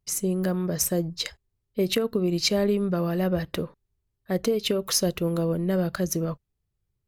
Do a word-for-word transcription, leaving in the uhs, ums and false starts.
bisingamu basajja. Ekyokubiri kyalimu bawala bato, ate ekyokusatu nga bonna bakazi bakulu.